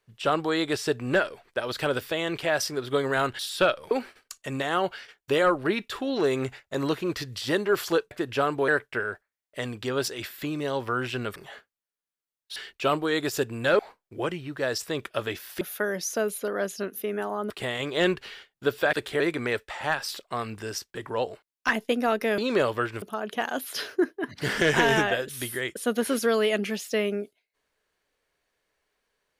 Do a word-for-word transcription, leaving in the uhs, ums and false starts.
John Boyega said no. That was kind of the fan casting that was going around. So, and now they are retooling and looking to gender flip the John Boyega character and give us a female version of... John Boyega said no. What do you guys think of a... Fe- First, as the resident female on the... Kang, and the fact that Carrie Boyega may have passed on this big role? I think I'll go... Female version of the podcast. uh, That'd be great. So this is really interesting.